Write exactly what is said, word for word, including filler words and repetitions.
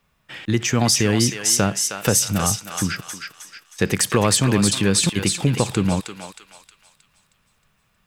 Les tueurs en série, ça fascinera toujours. Cette exploration des motivations et des comportements